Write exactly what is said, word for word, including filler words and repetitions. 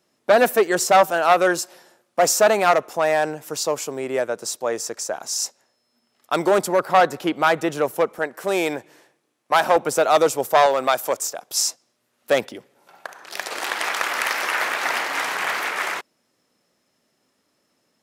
Benefit yourself and others by setting out a plan for social media that displays success. I'm going to work hard to keep my digital footprint clean. My hope is that others will follow in my footsteps. Thank you.